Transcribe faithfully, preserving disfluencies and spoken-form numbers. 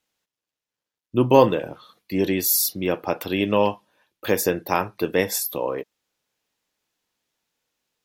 Nu bone, diris mia patrino, prezentante vestojn.